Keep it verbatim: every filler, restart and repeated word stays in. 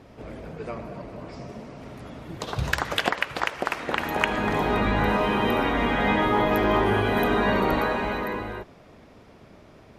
Bedankt.